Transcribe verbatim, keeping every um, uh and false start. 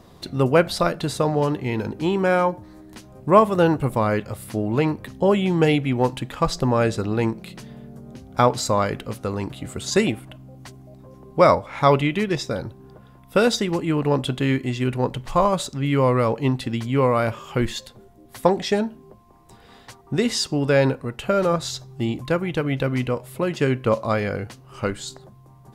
the website to someone in an email rather than provide a full link, or you maybe want to customize a link outside of the link you've received. Well, how do you do this then? Firstly, what you would want to do is you would want to pass the U R L into the U R I host function. This will then return us the w w w dot flojo dot i o host.